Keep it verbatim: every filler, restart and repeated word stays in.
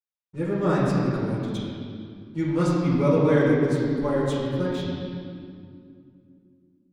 Never mind, said the coadjutor. You must be well aware that this requires reflection.